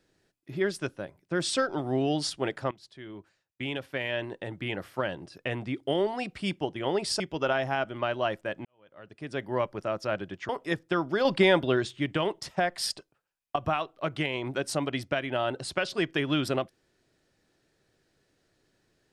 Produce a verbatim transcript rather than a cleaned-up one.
Here's the thing. There's certain rules when it comes to being a fan and being a friend. And the only people, the only people that I have in my life that know it are the kids I grew up with outside of Detroit. If they're real gamblers, you don't text about a game that somebody's betting on, especially if they lose. And I'm